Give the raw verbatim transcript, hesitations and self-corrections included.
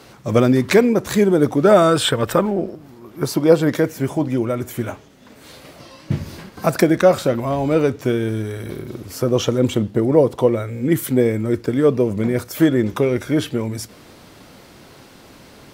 אבל אני כן מתחיל בנקודה שמצאנו, יש סוגיה שנקראת סמיכות גאולה לתפילה. עד כדי כך שהגמרא אומרת סדר שלם של פעולות, כל הנפנה, נויטל יודוב, מניח תפילין, קורא קרישמי ומספר.